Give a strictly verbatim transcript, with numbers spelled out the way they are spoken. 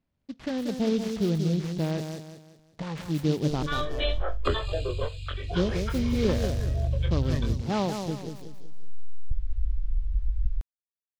To turn the page to a new start, gosh, we do it with our This the year for when we help.